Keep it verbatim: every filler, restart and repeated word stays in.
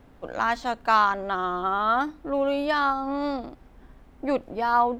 ราชการนะรู้หรือยังหยุดยาว